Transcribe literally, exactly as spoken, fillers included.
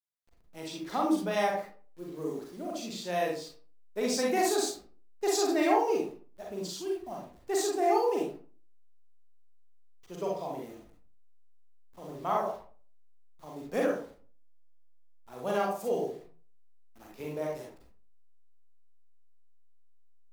And she comes back with Ruth. You know what she says? They say, this is, this is Naomi. That means sweet one. This is Naomi. She goes, don't call me Naomi. Call me Mara. Call me bitter. I went out full, and I came back empty.